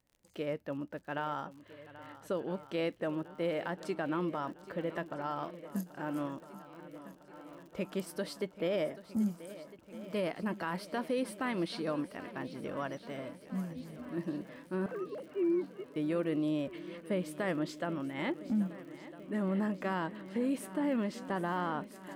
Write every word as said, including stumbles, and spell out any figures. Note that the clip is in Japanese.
OK って思ったから、そう OK って思って、あっちがナンバーくれたから、あのテキストしてて、でなんか明日フェイスタイムしようみたいな感じで言われて、うんで夜にフェイスタイムしたのね、うん、でもなんかフェイスタイムしたら